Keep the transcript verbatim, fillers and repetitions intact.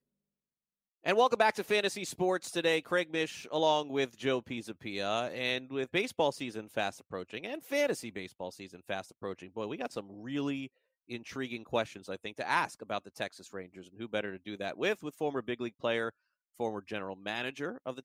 And welcome back to Fantasy Sports today. Craig Mish along with Joe Pisapia. And with baseball season fast approaching and fantasy baseball season fast approaching, boy, we got some really intriguing questions, I think, to ask about the Texas Rangers. And who better to do that with, with former big league player, former general manager of the